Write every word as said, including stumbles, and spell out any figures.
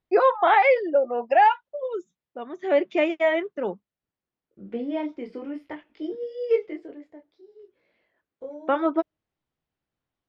¡Yo, mae, lo logramos! Vamos a ver qué hay adentro. Vea, el tesoro está aquí, el tesoro está aquí. Oh, Vamos, vamos.